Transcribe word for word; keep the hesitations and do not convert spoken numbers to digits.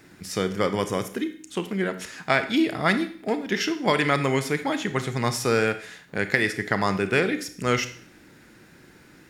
с двадцать двадцать три, собственно говоря. И они, он решил во время одного из своих матчей против у нас корейской команды ди ар икс,